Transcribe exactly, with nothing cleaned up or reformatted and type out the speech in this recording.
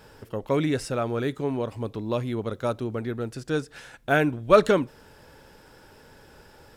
Qawli, assalamu alaikum wa rahmatullahi wa barakatuh, my dear brothers and sisters, and welcome